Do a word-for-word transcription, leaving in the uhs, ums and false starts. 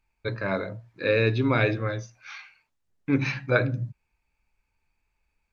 cara. É demais, demais. Da-